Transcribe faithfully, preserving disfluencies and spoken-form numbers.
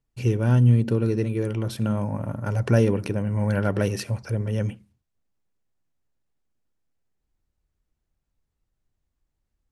de baño y todo lo que tiene que ver relacionado a, a la playa, porque también vamos a ir a la playa si vamos a estar en Miami.